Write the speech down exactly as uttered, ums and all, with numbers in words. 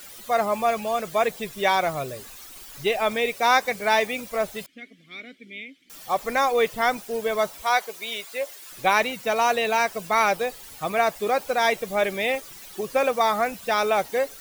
पर हमर मन बड़ खिसिया रहल है जे अमेरिका के ड्राइविंग प्रशिक्षक भारत में अपना ओहिठाम कुव्यवस्था के बीच गाड़ी चला लेला के बाद हमरा तुरंत रात भर में कुशल वाहन चालक